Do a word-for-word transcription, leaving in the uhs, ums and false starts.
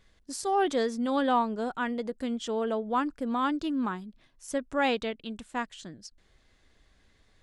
The soldiers, no longer under the control of one commanding mind, separated into factions.